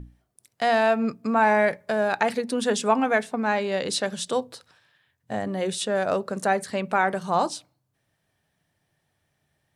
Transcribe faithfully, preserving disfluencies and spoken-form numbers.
Um, maar uh, eigenlijk toen zij zwanger werd van mij uh, is zij gestopt. En heeft ze ook een tijd geen paarden gehad.